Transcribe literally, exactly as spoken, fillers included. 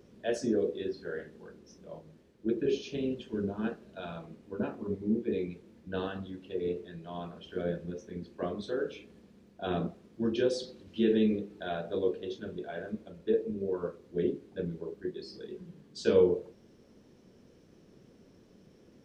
S E O is very important still. With this change, we're not um, we're not removing non-U K and non-Australian listings from search. Um, we're just giving uh, the location of the item a bit more weight than we were previously. So